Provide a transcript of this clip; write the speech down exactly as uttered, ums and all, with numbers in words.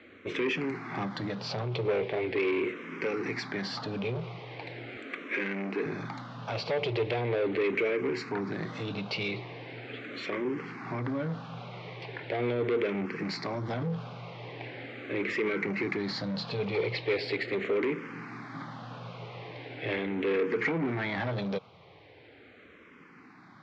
Illustration, how to get sound to work on the Dell X P S Studio. And uh, I started to download the drivers for the A D T sound hardware. Downloaded and installed them. And you can see my computer is in Studio X P S sixteen forty. And uh, the problem I'm having, the